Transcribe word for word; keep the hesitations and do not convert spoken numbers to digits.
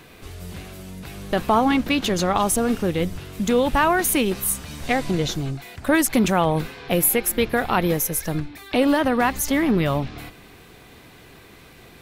The following features are also included: dual power seats, air conditioning, cruise control, a six-speaker audio system, a leather-wrapped steering wheel,